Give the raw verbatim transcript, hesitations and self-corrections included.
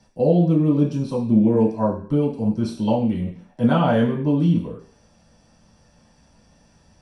All the religions of the world are built on this longing, and I am a believer.